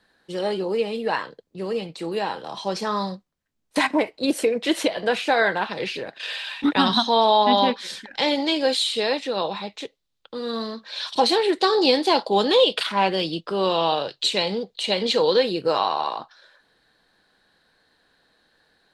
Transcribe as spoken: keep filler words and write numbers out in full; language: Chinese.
我觉得有点远，有点久远了，好像在疫情之前的事儿呢，还是。然那后，确实是。哎，那个学者我还真，嗯，好像是当年在国内开的一个全全球的一个